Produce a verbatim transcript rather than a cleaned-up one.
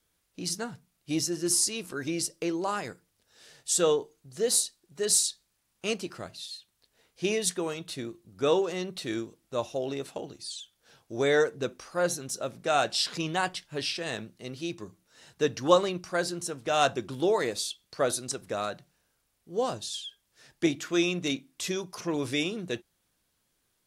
He's not. He's a deceiver. He's a liar. So this, this Antichrist, he is going to go into the Holy of Holies, where the presence of God, Shechinat Hashem in Hebrew, the dwelling presence of God, the glorious presence of God, was between the two Kruvim, the